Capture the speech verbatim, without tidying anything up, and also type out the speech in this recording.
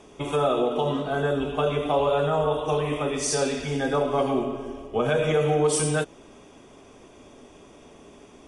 وطمأن القلق وأنار الطريق للسالكين دربه وهديه وسنته